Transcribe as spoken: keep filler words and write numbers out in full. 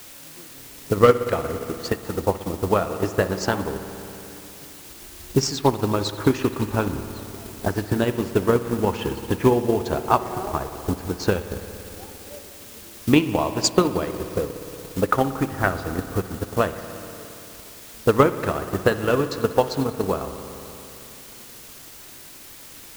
The rope guide that sits at the bottom of the well is then assembled. This is one of the most crucial components, as it enables the rope and washers to draw water up the pipe onto the surface. Meanwhile, the spillway is built and the concrete housing is put into place. The rope guide is then lowered to the bottom of the well.